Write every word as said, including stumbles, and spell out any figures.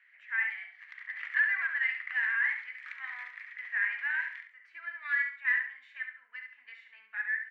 Tried it. And the other one that I got is called Godiva. It's a two in one jasmine shampoo with conditioning butters.